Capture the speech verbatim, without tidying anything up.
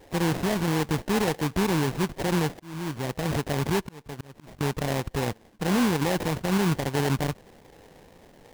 пересвязывает история, культура, язык, ценности и люди, а также конкретные прагматичные проекты. Румыния является основным торговым партнером